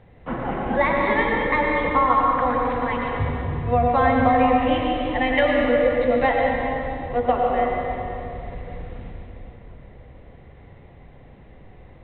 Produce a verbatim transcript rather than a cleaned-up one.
Lessons and the art going to find you. You are a fine body of heat, and I know you will live to a better. Good luck, then.